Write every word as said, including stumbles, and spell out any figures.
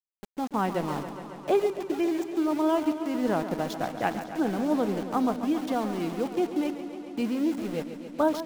fayda var. Elbette ki belirli sınırlamalar getirebilir arkadaşlar. Yani sınırlama olabilir ama bir canlıyı yok etmek dediğimiz gibi başka